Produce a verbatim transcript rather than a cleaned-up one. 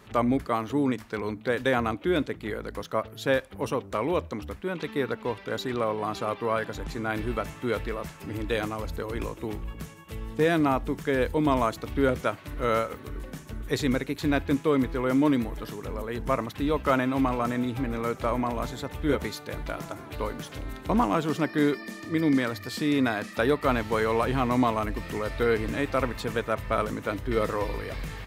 ottaa mukaan suunnitteluun D N A:n työntekijöitä, koska se osoittaa luottamusta työntekijöitä kohtaan ja sillä ollaan saatu aikaiseksi näin hyvät työtilat, mihin D N A:lle sitten on ilo tullut. D N A tukee omanlaista työtä ö, esimerkiksi näiden toimitilojen monimuotoisuudella, eli varmasti jokainen omanlainen ihminen löytää omanlaisensa työpisteen täältä toimistolta. Omanlaisuus näkyy minun mielestä siinä, että jokainen voi olla ihan omanlainen, kun tulee töihin, ei tarvitse vetää päälle mitään työroolia.